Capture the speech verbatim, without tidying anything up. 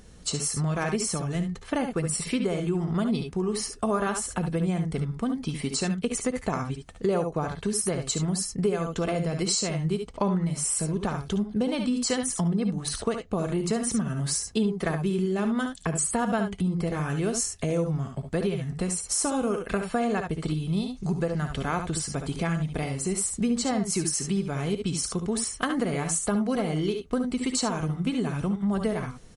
Ces morari solent frequens fidelium manipulus horas advenientem pontificem expectavit. Leo quartus decimus de autoreda descendit omnes salutatum benedicens omnibusque porrigens manus. Intra villam ad stabant inter alios eum operientes soror Raffaela Petrini gubernatoratus Vaticani preses Vincentius viva episcopus Andreas Tamburelli pontificarum villarum modera.